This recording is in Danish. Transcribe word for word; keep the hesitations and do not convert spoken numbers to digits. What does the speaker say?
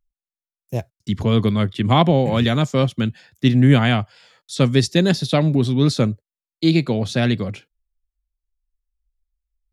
Ja. De prøvede godt nok Jim Harbaugh og alle de andre først, men det er de nye ejere. Så hvis denne sæson Russell Wilson ikke går særlig godt,